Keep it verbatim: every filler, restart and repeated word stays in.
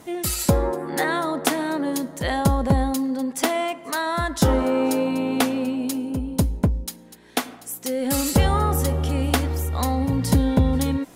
Now time to tell them don't take my dream. Still music keeps on tuning.